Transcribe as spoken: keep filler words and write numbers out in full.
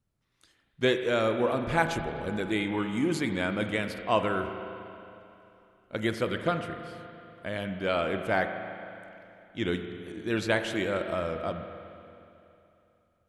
that uh, were unpatchable, and that they were using them against other against other countries. And uh, in fact, you know, there's actually a, a, a